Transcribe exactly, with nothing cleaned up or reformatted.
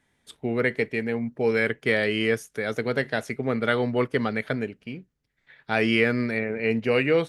descubre que tiene un poder que ahí, este, haz de cuenta que así como en Dragon Ball que manejan el ki, ahí en, en, en JoJo's